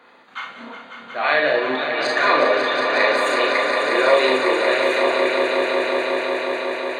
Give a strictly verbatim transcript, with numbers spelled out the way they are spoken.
The island is covered by a thick, glowing